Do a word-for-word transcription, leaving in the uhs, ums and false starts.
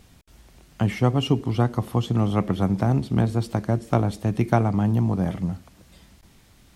Això va suposar que fossin els representants més destacats de l'estètica alemanya moderna.